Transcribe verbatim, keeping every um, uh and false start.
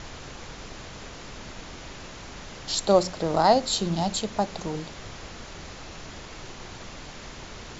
что скрывает щенячий патруль?